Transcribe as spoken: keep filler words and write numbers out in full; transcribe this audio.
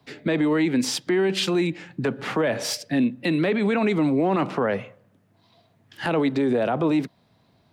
Maybe we're even spiritually depressed, and, and maybe we don't even want to pray. How do we do that? I believe